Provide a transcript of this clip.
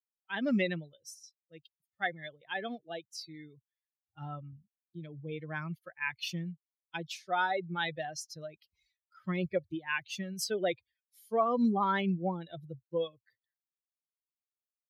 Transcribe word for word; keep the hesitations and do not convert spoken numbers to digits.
I'm a minimalist, like primarily. I don't like to, um, you know, wait around for action. I tried my best to like crank up the action. So like from line one of the book,